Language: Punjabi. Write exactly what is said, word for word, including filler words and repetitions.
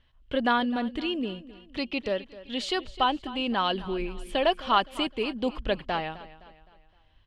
ਪ੍ਰਧਾਨ ਮੰਤਰੀ ਨੇ ਕ੍ਰਿਕਟਰ ਰਿਸ਼ਭ ਪੰਤ ਦੇ ਨਾਲ ਹੋਏ ਸੜਕ ਹਾਦਸੇ ਤੇ ਦੁੱਖ ਪ੍ਰਗਟਾਇਆ।